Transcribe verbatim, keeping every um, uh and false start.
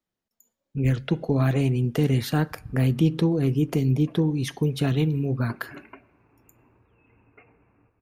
Gertukoaren interesak gainditu egiten ditu hizkuntzaren mugak.